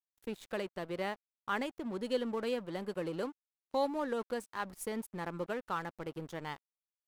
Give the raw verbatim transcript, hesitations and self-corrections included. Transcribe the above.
ஃபிஷ்களைத் தவிர அனைத்து முதுகெலும்புடைய விலங்குகளிலும் homologous absence நரம்புகள் காணப்படுகின்றன.